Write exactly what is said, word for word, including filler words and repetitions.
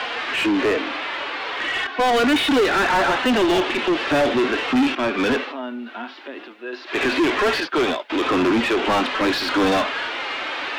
tuned in. Well, initially, I, I, I think a lot of people felt that the three five minute plan aspect of this, because, you know, price is going up. Look, on the retail plans, price is going up.